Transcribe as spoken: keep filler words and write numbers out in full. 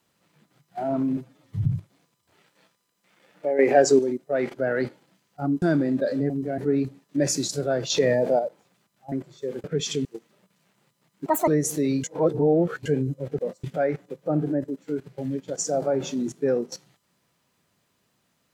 Um, Barry has already prayed, Barry. I'm determined that in every message that I share, that I need to share the Christian book. The gospel is the doctrine of the gospel faith, the fundamental truth upon which our salvation is built.